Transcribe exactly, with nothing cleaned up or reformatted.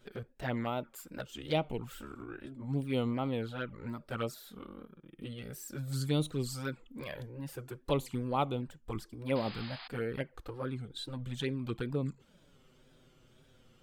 temat, znaczy ja poruszy, mówiłem mamie, że no teraz jest w związku z nie, niestety Polskim Ładem, czy Polskim Nieładem, jak, jak kto woli, no bliżej mu do tego,